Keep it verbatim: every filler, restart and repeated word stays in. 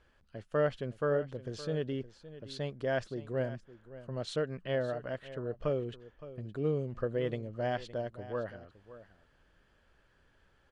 I first inferred the vicinity of Saint Ghastly Grim from a certain air of extra repose and gloom pervading a vast stack of warehouse.